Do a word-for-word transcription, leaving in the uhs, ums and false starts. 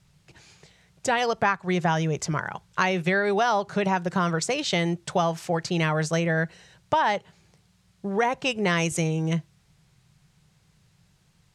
dial it back, reevaluate tomorrow. I very well could have the conversation twelve, fourteen hours later, but recognizing